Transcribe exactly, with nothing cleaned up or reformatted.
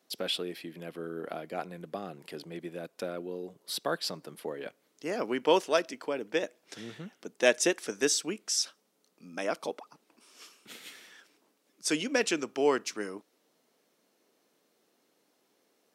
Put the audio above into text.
especially if you've never uh, gotten into Bond, because maybe that uh, will spark something for you. Yeah, we both liked it quite a bit. Mm-hmm. But that's it for this week's Mea Culpa. So you mentioned the board, Drew.